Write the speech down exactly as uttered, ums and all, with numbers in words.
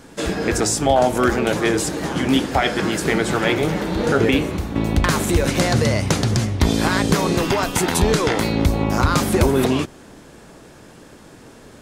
It's a small version of his unique pipe that he's famous for making, or beef. I feel heavy. I don't know what to do. I feel really neat.